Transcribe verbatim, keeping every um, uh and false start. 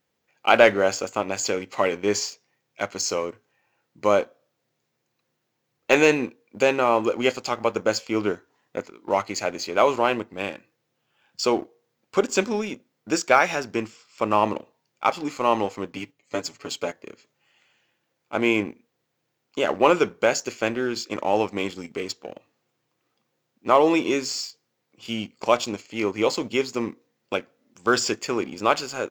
I digress. That's not necessarily part of this episode, but and then then uh, we have to talk about the best fielder that the Rockies had this year. That was Ryan McMahon. So put it simply, this guy has been phenomenal, absolutely phenomenal from a defensive perspective. I mean, yeah, one of the best defenders in all of Major League Baseball. Not only is he clutch in the field, he also gives them like versatility. He's not just